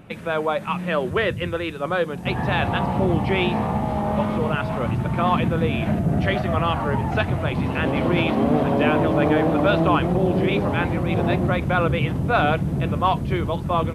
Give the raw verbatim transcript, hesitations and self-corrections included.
make their way uphill with, in the lead at the moment, eight ten, that's Paul G. Vauxhall Astra is the car in the lead. Chasing on after him in second place is Andy Reid, and downhill they go for the first time. Paul G from Andy Reid, and then Craig Bellamy in third in the Mark two Volkswagen.